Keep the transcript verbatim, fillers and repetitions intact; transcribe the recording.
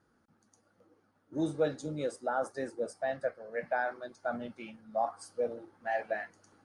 Roosevelt Junior's last days were spent at a retirement community in Lockersville, Maryland.